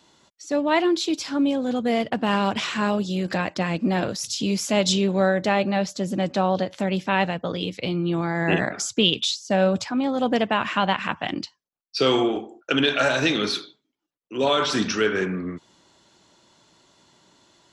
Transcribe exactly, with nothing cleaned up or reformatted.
So why don't you tell me a little bit about how you got diagnosed? You said you were diagnosed as an adult at thirty-five, I believe, in your yeah. speech. So tell me a little bit about how that happened. So, I mean, I think it was largely driven